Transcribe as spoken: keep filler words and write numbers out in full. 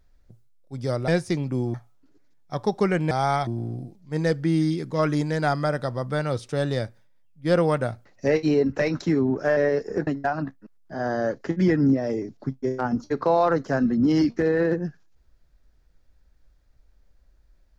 kujala sindu akokolo na menebi goli in America baben Australia gero wada. Hey, and thank you. Uh, in uh, Korean nyai kujan chekor chan ni ke